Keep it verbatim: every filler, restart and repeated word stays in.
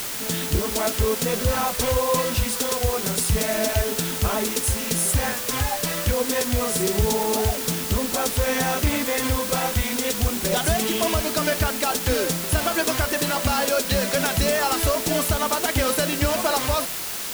Le voit toutes les drapeaux jusqu'en haut dans le ciel. Haïti sept, yo même yo zéro. Nous pas faire vivre, nous pas vivre pour nous perdre. Regardez qui maman nous comme quatre quatre deux. Ça va plus pour quatre bien en bail deux. Grenadier à la sauce, on s'en a attaqué, c'est l'union fait la force.